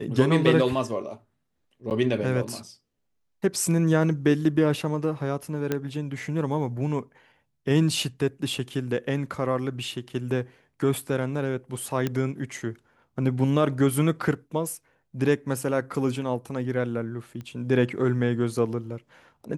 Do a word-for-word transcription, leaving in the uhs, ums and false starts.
Genel Robin belli olarak olmaz bu arada. Robin de belli evet, olmaz. hepsinin yani belli bir aşamada hayatını verebileceğini düşünüyorum ama bunu en şiddetli şekilde, en kararlı bir şekilde gösterenler evet bu saydığın üçü. Hani bunlar gözünü kırpmaz. Direkt mesela kılıcın altına girerler Luffy için. Direkt ölmeye göz alırlar. Hani